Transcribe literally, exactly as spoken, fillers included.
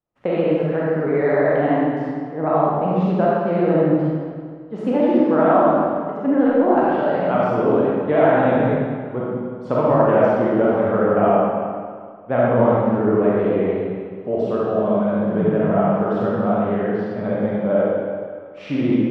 phase of her career and hear about all the things she's up to and just see how she's grown. It's been really cool, actually. Absolutely. Yeah, and I think with some of our guests, we've definitely heard about them going through like a full circle moment if they've been around for a certain amount of years. And I think that she